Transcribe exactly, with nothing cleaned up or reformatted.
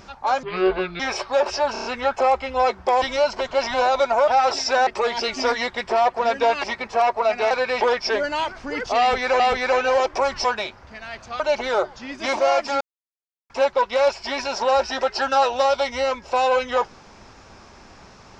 I'm giving you scriptures and you're talking like boating is because you haven't heard how sad preaching, sir. You can talk when I'm done. You can talk when I'm done. It is preaching. You're not preaching. Oh, you don't know. You don't know what preacher need. Can I talk? Put it here. Jesus You've had your tickled. Yes, Jesus loves you, but you're not loving him, following your